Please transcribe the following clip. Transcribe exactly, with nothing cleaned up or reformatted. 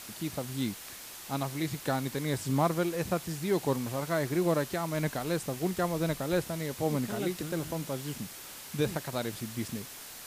εκεί θα βγει. Αναβλήθηκαν οι ταινίες της Marvel, ε, θα τις δει ο κόσμος αργά ή γρήγορα και άμα είναι καλές θα βγουν και άμα δεν είναι καλές θα είναι οι επόμενοι καλοί και τέλος πάντων θα ζήσουν. Δεν θα καταρρεύσει η Disney.